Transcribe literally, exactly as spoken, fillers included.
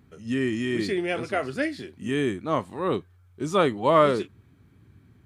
Yeah, yeah. We shouldn't even have a conversation. Yeah, no, for real. It's like, why?